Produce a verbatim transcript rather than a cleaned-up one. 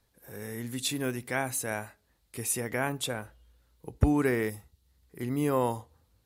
eh, il vicino di casa che si aggancia, oppure il mio